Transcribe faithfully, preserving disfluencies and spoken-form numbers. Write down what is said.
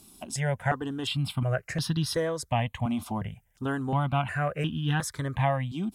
zero carbon emissions from electricity sales by twenty forty. Learn more about how A E S can empower you